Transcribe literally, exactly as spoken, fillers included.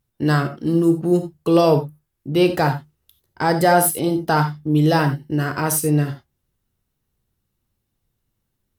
na nnukwu klọb dịka Ajax, Inter Milan na Arsenal.